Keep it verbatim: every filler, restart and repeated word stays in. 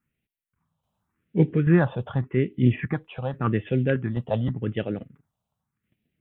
Opposé à ce traité, il fut capturé par des soldats de l'État libre d'Irlande.